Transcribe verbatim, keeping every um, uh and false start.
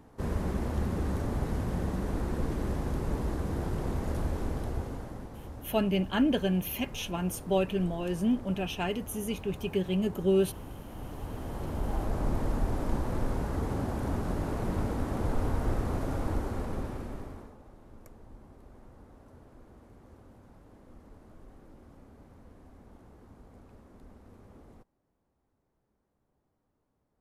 Von den anderen Fettschwanzbeutelmäusen unterscheidet sie sich durch die geringe Größe.